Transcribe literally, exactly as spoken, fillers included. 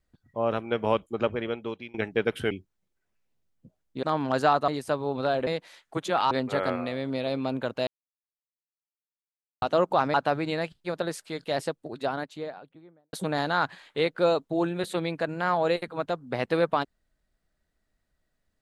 और हमने बहुत मतलब करीबन दो तीन घंटे तक स्विम। इतना मजा आता है ये सब, वो मतलब कुछ एडवेंचर करने में मेरा मन करता है आता, और हमें आता भी नहीं ना कि मतलब इसके कैसे जाना चाहिए, क्योंकि मैंने सुना है ना एक पूल में स्विमिंग करना और एक मतलब बहते हुए पानी